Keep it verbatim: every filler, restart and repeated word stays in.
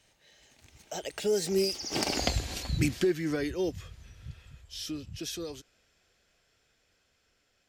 I had to close me, me bivvy right up, so just so I was